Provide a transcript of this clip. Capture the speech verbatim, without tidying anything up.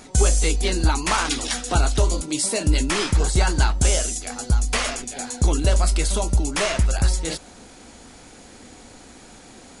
Fuerte en la mano para todos mis enemigos y a la verga, a la verga, con levas que son culebras.